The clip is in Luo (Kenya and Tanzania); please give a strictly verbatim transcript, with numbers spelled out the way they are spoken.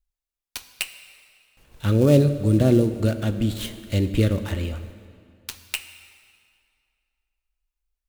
Ang'wen go ndalo ga abich en piero ariyo.